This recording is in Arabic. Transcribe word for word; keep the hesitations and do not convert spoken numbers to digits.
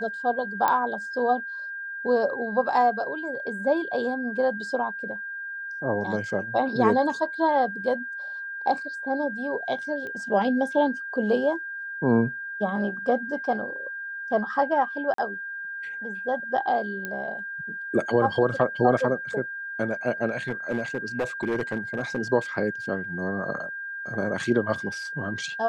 أتفرّج بقى على الصور و وبابقى باقول إزاي الأيام جرت بسرعة كده، آه يعني والله فعلًا، فاهم، بجد. يعني أنا فاكرة بجد آخر سَنة دي وآخر أسبوعين مثلًا في الكُلّية، إمم. يعني بجد كانوا كانوا حاجة حلوة أوي، بالذات بقى ال لأ هو أنا هو أنا حفلة فعلًا هو أنا التخرُّج فعلًا آخر وكده. أنا أ أنا آخر أنا آخر أسبوع في الكلية ده كان كان أحسن أسبوع في حياتي فعلًا، إن هو أنا أنا أخيرًا هاخلص وهامشي. آه.